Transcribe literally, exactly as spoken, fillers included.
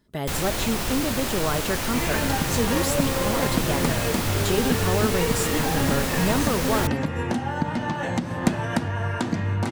Beds let you individualize your comfort, so you sleep better together. J D Power rates Sleep Number number one